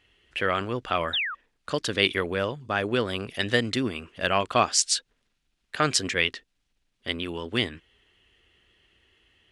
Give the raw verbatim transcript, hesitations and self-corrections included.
Chapter on willpower. Cultivate your will by willing and then doing at all costs. Concentrate, and you will win.